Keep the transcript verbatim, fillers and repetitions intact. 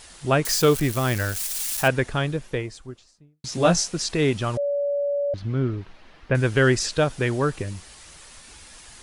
like Sophie Viner, had the kind of face which seems less the stage on which mood than the very stuff they work in.